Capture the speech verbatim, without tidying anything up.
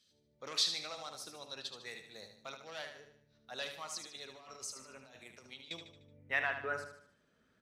ഒരുപക്ഷെ നിങ്ങളുടെ മനസ്സിൽ വന്നൊരു ചോദ്യമായിരിക്കും അല്ലേ? പലപ്പോഴായിട്ട് ലൈഫ് മാസ്റ്റർ കഴിഞ്ഞ് ഒരുപാട് റിസൾട്ട് ഉണ്ടാക്കിയിട്ടും ഇനിയും ഞാൻ അഡ്വാൻസ്